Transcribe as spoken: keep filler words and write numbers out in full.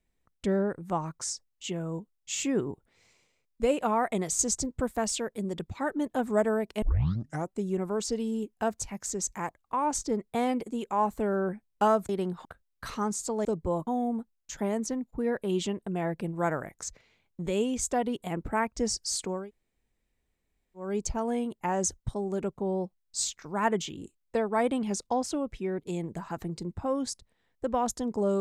Doctor Vox Zhou Xu. They are an assistant professor in the Department of Rhetoric at the University of Texas at Austin and the author of Leading Constellation, the book Home, Trans and Queer Asian American Rhetorics. They study and practice story storytelling as political strategy. Their writing has also appeared in the Huffington Post, the Boston Globe,